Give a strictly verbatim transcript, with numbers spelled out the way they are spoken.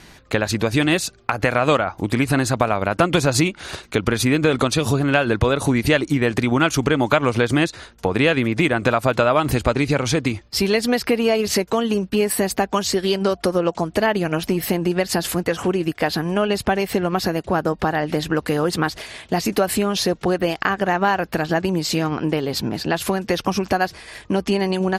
que la situación es aterradora, utilizan esa palabra. Tanto es así que el presidente del Consejo General del Poder Judicial y del Tribunal Supremo, Carlos Lesmes, podría dimitir ante la falta de avances. Patricia Rossetti. Si Lesmes quería irse con limpieza, está consiguiendo todo lo contrario, nos dicen diversas fuentes jurídicas. No les parece lo más adecuado para el desbloqueo. Es más, la situación se puede agravar tras la dimisión de Lesmes. Las fuentes consultadas no tienen ninguna